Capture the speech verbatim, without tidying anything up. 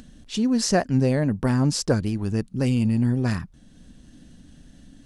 She was settin' there in a brown study with it layin' in her lap.